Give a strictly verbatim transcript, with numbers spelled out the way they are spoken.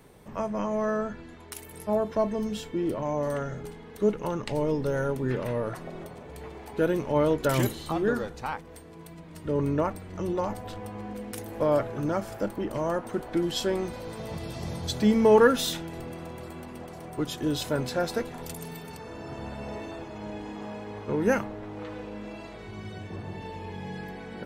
of our power problems. We are good on oil there. We are getting oil down Ship here. Under attack. Though not a lot, but enough that we are producing steam motors, which is fantastic. So yeah.